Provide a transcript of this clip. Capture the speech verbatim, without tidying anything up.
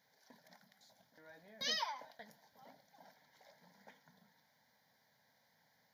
Right here. Yeah.